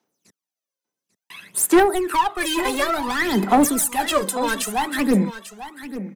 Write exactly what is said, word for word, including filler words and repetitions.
Still in property, Ayala Land, also scheduled to launch one hundred